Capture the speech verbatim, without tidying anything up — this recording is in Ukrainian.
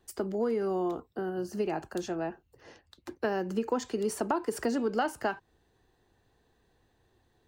з тобою е, звірятка живе. Е, дві кошки, дві собаки. Скажи, будь ласка,